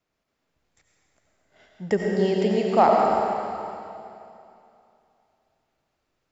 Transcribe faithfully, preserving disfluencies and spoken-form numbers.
да мне это никак